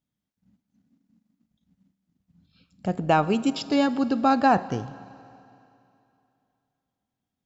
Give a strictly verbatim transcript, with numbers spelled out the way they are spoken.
Когда выйдет, что я буду богатой?